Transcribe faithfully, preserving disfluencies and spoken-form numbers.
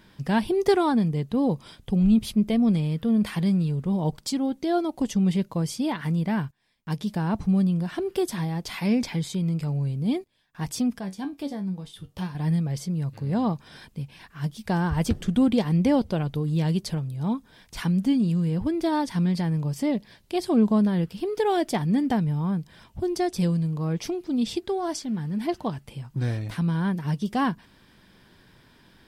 가 힘들어하는데도 독립심 때문에 또는 다른 이유로 억지로 떼어놓고 주무실 것이 아니라 아기가 부모님과 함께 자야 잘 잘 수 있는 경우에는 아침까지 함께 자는 것이 좋다라는 말씀이었고요. 네, 아기가 아직 두 돌이 안 되었더라도 이 아기처럼요. 잠든 이후에 혼자 잠을 자는 것을 깨서 울거나 이렇게 힘들어하지 않는다면 혼자 재우는 걸 충분히 시도하실 만은 할 것 같아요. 네. 다만 아기가